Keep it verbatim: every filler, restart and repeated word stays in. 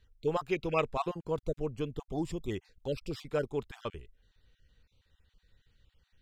তোমাকে তোমার পালনকর্তা পর্যন্ত পৌঁছতে কষ্ট স্বীকার করতে হবে।